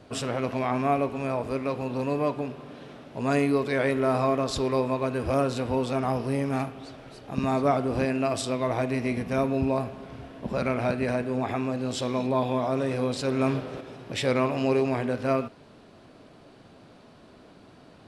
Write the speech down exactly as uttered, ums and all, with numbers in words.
يصلح لكم أعمالكم ويغفر لكم ذنوبكم ومن يطع الله ورسوله فقد فاز فوزا عظيما. أما بعد فإن أصدق الحديث كتاب الله وخير الهدي هدي محمد صلى الله عليه وسلم وشر الأمور محدثات